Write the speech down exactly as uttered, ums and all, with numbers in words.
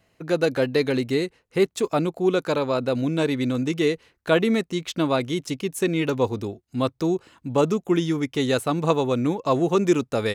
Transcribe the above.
ಮಾರ್ಗದ ಗಡ್ಡೆಗಳಿಗೆ ಹೆಚ್ಚು ಅನುಕೂಲಕರವಾದ ಮುನ್ನರಿವಿನೊಂದಿಗೆ ಕಡಿಮೆ ತೀಕ್ಷ್ಣವಾಗಿ ಚಿಕಿತ್ಸೆ ನೀಡಬಹುದು ಮತ್ತು ಬದುಕುಳಿಯುವಿಕೆಯ ಸಂಭವವನ್ನು ಅವು ಹೊಂದಿರುತ್ತವೆ.